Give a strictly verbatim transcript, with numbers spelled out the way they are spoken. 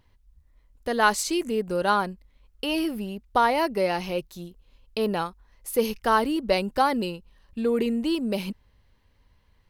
ਤਲਾਸ਼ੀ ਦੇ ਦੌਰਾਨ ਇਹ ਵੀ ਪਾਇਆ ਗਿਆ ਹੈ ਕਿ ਇਨ੍ਹਾਂ ਸਹਿਕਾਰੀ ਬੈਂਕਾਂ ਨੇ ਲੋੜੀਂਦੀ ਮਿਹਨਤ